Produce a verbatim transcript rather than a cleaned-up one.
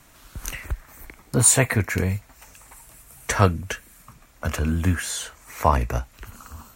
The secretary tugged at a loose fibre.